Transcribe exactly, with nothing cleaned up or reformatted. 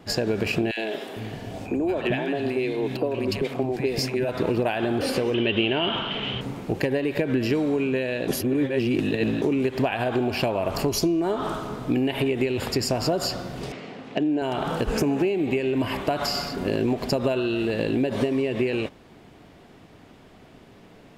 سببشنا نوع العمل اللي وطور يتفهموا به السيدات الأجرة على مستوى المدينة، وكذلك بالجو السموي باجي اللي طبع هذه المشاورات. فوصلنا من الناحية ديال الاختصاصات أن التنظيم ديال المحطات مقتضى المادة مئة ديال